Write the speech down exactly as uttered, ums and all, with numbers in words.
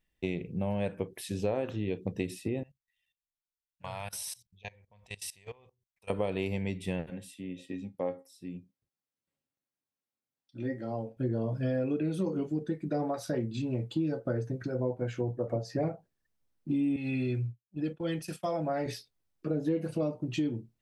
E não era para precisar de acontecer, né? Mas já que aconteceu, trabalhei remediando esse- esses impactos e Legal, legal. É, Lorenzo, eu vou ter que dar uma saidinha aqui, rapaz. Tem que levar o cachorro para passear e, e depois a gente se fala mais. Prazer ter falado contigo.